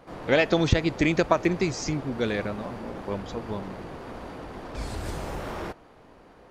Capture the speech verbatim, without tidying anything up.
Galera, estamos check trinta para trinta e cinco, galera. Não, vamos, só vamos.